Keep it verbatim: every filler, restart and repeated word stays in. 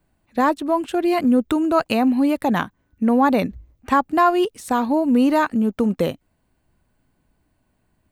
ᱨᱟᱡᱽᱵᱚᱝᱥᱚ ᱨᱮᱭᱟᱜ ᱧᱩᱛᱩᱢ ᱫᱚ ᱮᱢ ᱦᱩᱭ ᱟᱠᱟᱱᱟ ᱱᱚᱣᱟ ᱨᱮᱱ ᱛᱷᱟᱯᱱᱟᱣᱤᱡ ᱥᱟᱦᱚ ᱢᱤᱨ ᱟᱜ ᱧᱩᱛᱩᱢ ᱛᱮ ᱾